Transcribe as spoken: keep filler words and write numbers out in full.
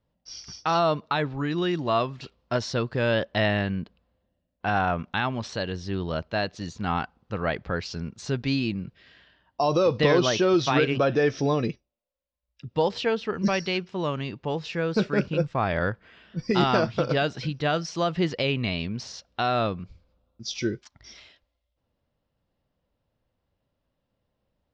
Um, I really loved Ahsoka and um, I almost said Azula. That is not the right person. Sabine. Although both like shows fighting... written by Dave Filoni. Both shows written by Dave Filoni. Both shows freaking fire. Yeah. Um, he does. He does love his A names. Um, it's true.